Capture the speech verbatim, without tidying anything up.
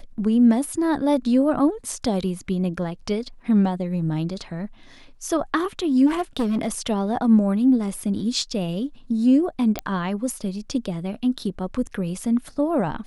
"We must not let your own studies be neglected," her mother reminded her. "So after you have given Estrella a morning lesson each day, you and I will study together and keep up with Grace and Flora."